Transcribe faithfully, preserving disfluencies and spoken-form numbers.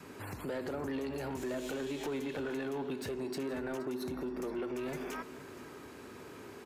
Background लेंगे हम black colour की, कोई भी कलर ले लो, वो पीछे नीचे ही रहना है, वो कोई इसकी कोई प्रॉब्लम नहीं है।